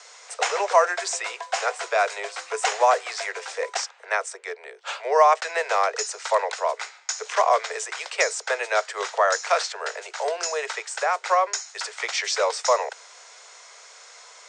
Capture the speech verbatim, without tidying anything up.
It's a little harder to see, that's the bad news, but it's a lot easier to fix, and that's the good news. More often than not, it's a funnel problem. The problem is that you can't spend enough to acquire a customer, and the only way to fix that problem is to fix your sales funnel.